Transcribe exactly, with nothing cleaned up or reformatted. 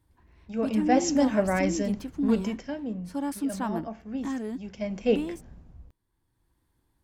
Your investment horizon would determine the amount of risk you can take.